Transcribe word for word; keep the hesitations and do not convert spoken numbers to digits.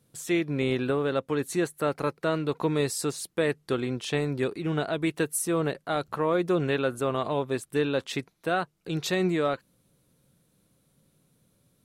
Sydney, dove la polizia sta trattando come sospetto l'incendio in una abitazione a Croydon, nella zona ovest della città. Incendio a